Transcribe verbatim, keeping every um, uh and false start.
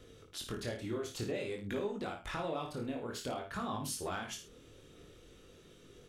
Let's protect yours today at go dot palo alto networks dot com slash